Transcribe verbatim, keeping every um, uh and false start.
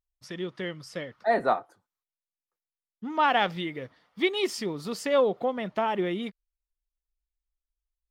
seria o termo certo. É, exato. Maravilha. Vinícius, o seu comentário aí.